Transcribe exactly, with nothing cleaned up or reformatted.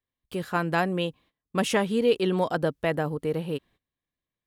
کہ خاندان میں مشاہیر علم و ادب پیدا ہوتے رہے ۔